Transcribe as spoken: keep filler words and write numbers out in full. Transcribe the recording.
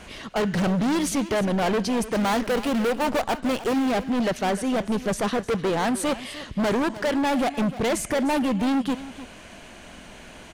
और गंभीर सी टर्मिनोलॉजी इस्तेमाल करके लोगों को अपने इल्म या अपनी लफाजी या अपनी फसाहत बयान से मरूब करना या इम्प्रेस करना, ये दीन की